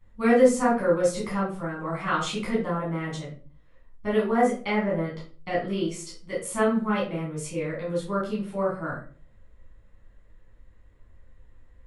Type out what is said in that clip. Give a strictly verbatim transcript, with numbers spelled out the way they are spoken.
Where the succor was to come from or how she could not imagine, but it was evident, at least, that some white man was here and was working for her.